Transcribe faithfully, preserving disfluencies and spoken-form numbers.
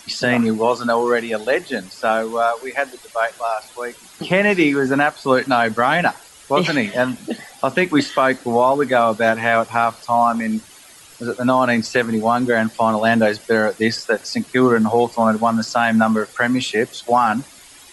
seen who wasn't already a legend. So uh, we had the debate last week. Kennedy was an absolute no-brainer, wasn't he? And I think we spoke a while ago about how at half-time in, was it the nineteen seventy-one grand final, Lando's better at this, that St Kilda and Hawthorn had won the same number of premierships, one,